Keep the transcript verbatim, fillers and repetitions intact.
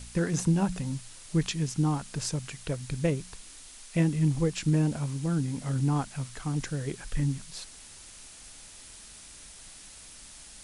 There is nothing which is not the subject of debate, and in which men of learning are not of contrary opinions.